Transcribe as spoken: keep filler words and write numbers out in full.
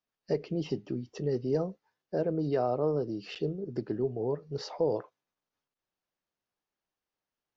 Akken iteddu yettnadi armi yeεreḍ ad yekcem deg lumuṛ n ssḥur.